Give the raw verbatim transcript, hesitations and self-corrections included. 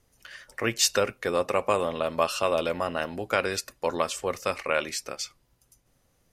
Richter quedó atrapado en la embajada alemana en Bucarest por las fuerzas realistas.